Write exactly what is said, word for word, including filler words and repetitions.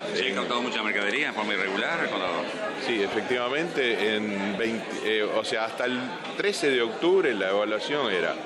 ¿Se ha incautado mucha mercadería en forma irregular, contador? Sí, efectivamente, en veinte, eh, o sea, hasta el trece de octubre la evaluación era